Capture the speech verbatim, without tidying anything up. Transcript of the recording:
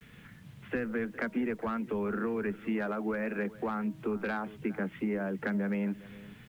Serve capire quanto orrore sia la guerra e quanto drastica sia il cambiamento